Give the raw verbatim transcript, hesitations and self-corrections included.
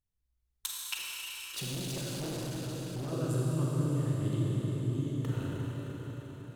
Kimwe kya kane wabazaho makumi abiri n'itaano